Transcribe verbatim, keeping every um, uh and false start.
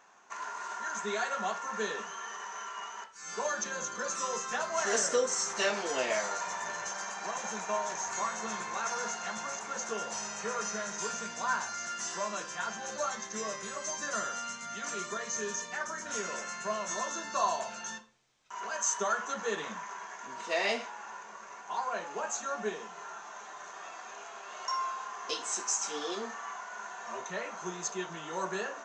Here's the item up for bid. Gorgeous crystal stemware. Crystal stemware. Rosenthal sparkling glamorous Empress crystal. Pure translucent glass. From a casual brunch to a beautiful dinner, beauty graces every meal from Rosenthal. Let's start the bidding. Okay. All right, what's your bid? eight sixteen. Okay, please give me your bid.